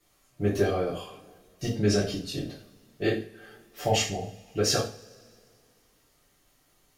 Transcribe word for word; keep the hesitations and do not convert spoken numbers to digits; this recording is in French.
mes terreurs, dites mes inquiétudes. Et, franchement, la circonstance